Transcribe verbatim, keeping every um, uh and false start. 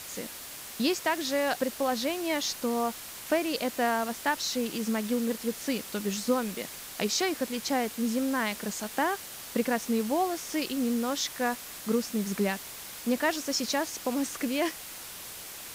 Есть также предположение, что фейри — это восставшие из могил мертвецы, то бишь зомби. А еще их отличает неземная красота, прекрасные волосы и немножко грустный взгляд. Мне кажется, сейчас по Москве